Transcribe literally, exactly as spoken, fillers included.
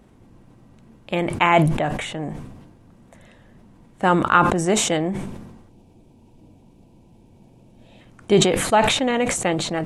and adduction. Thumb opposition. Digit flexion and extension at